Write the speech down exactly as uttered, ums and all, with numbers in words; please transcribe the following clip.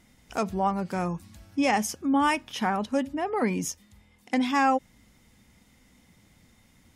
of long ago. Yes, my childhood memories. And how